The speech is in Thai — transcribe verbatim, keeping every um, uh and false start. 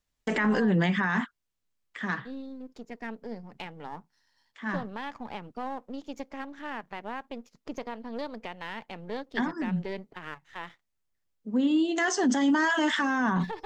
กิจกรรมอื่นไหมคะค่ะอืมกิจกรรมอื่นของแอมเหรอค่ะส่วนมากของแอมก็มีกิจกรรมค่ะแต่ว่าเป็นกิจกรรมทางเลือกเหมือนกันนะแอมเลือกกิอ้าวจกรรมเดินป่าค่ะวิน่าสนใจมากเลยค่ะ